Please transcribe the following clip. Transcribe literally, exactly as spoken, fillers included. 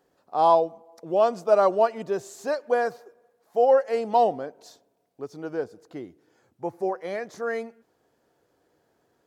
Uh, ones that I want you to sit with for a moment. Listen to this, it's key. Before answering